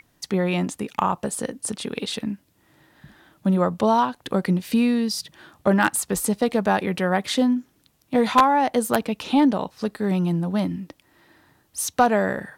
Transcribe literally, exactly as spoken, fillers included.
experience the opposite situation. When you are blocked or confused or not specific about your direction, your hara is like a candle flickering in the wind. Sputter,